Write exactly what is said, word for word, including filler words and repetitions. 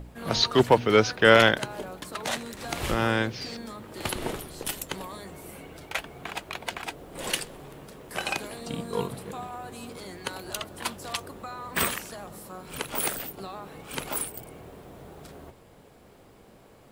A scooper for this guy. Nice.